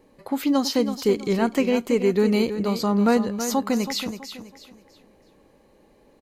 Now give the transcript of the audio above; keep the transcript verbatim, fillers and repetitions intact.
confidentialité et l'intégrité des données dans un mode sans connexion.